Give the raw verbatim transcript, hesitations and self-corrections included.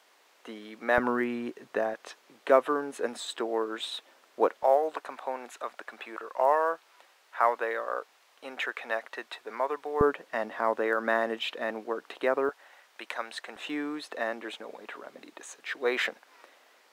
the memory that governs and stores what all the components of the computer are, how they are interconnected to the motherboard, and how they are managed and work together, becomes confused, and there's no way to remedy the situation.